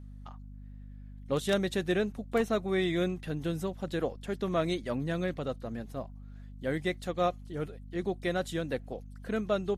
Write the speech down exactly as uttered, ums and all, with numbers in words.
러시아 매체들은 폭발 사고에 이은 변전소 화재로 철도망이 영향을 받았다면서 열객처가 일곱 개나 지연됐고 크림반도